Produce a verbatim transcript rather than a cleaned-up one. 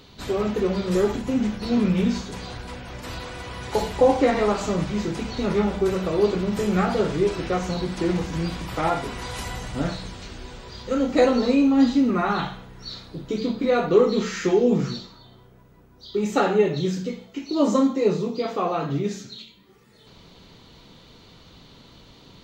Só entre homem e mulher, o que tem de puro nisso? Qual, qual que é a relação disso? O que, que tem a ver uma coisa com a outra? Não tem nada a ver a aplicação do termo significado, né? Eu não quero nem imaginar o que, que o criador do shoujo pensaria disso. O que, que, que o Osamu Tezuka ia falar disso?